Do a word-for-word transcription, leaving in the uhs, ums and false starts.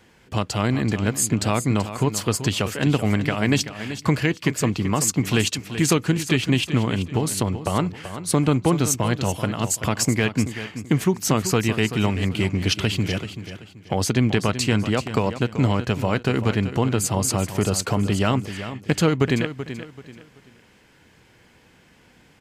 Parteien in den letzten Tagen noch kurzfristig auf Änderungen geeinigt. Konkret geht es um die Maskenpflicht. Die soll künftig nicht nur in Bus und Bahn, sondern bundesweit auch in Arztpraxen gelten. Im Flugzeug soll die Regelung hingegen gestrichen werden. Außerdem debattieren die Abgeordneten heute weiter über den Bundeshaushalt für das kommende Jahr, etwa über den